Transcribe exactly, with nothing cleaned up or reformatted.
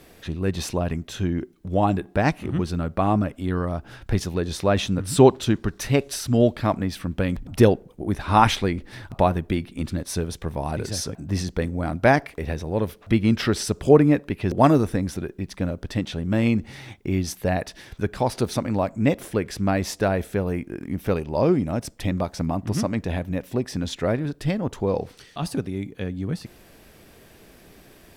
actually legislating to wind it back. Mm-hmm. It was an Obama-era piece of legislation that mm-hmm. sought to protect small companies from being dealt with harshly by the big internet service providers. Exactly. This is being wound back. It has a lot of big interests supporting it, because one of the things that it's going to potentially mean is that the cost of something like Netflix may stay fairly fairly low. You know, it's ten bucks a month mm-hmm. or something to have Netflix in Australia. Is it ten or twelve? I still got the uh, U S